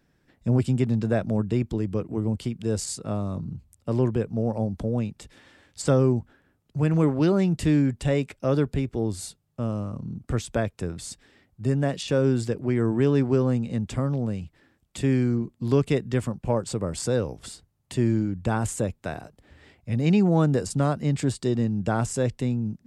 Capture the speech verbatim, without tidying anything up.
and we can get into that more deeply, but we're going to keep this um, a little bit more on point. So when we're willing to take other people's um, perspectives, then that shows that we are really willing internally to look at different parts of ourselves, to dissect that. And anyone that's not interested in dissecting